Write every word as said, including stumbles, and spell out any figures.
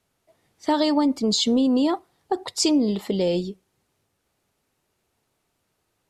Taɣiwant n cmini akk d tin n leflay.